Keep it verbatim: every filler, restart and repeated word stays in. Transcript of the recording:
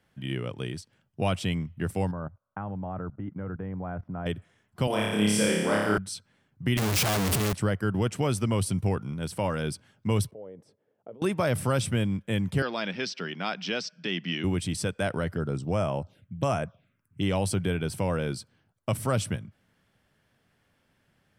you at least, watching your former alma mater beat Notre Dame last night. Cole Anthony setting records, beating Rashawn McCain's record, which was the most important as far as most points, I believe, by a freshman in Carolina history, not just debut, which he set that record as well, but he also did it as far as a freshman.